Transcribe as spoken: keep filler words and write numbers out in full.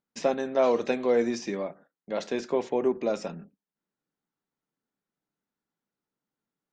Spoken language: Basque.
Izanen da aurtengo edizioa, Gasteizko Foru Plazan.